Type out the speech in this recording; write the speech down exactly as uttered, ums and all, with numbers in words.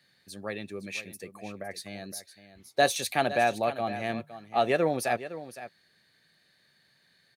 right into a Michigan State cornerback's hands. That's just kind of bad luck on him. Uh, the other one was at